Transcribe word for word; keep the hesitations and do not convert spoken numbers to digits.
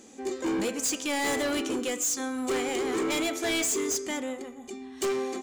Maybe together we can get somewhere. Any place is better.